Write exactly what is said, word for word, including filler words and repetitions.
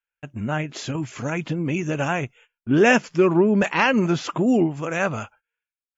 That night so frightened me that I left the room and the school forever.